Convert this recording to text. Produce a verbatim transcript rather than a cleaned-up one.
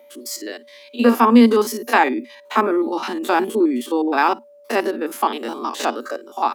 主持人。一个方面就是在于他们如果很专注于说我要在这边放一个很好笑的梗的话，